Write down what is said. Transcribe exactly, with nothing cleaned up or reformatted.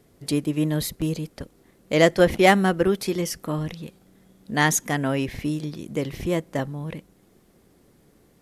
Divino Spirito, e la tua fiamma bruci le scorie, nascano i figli del fiat d'amore.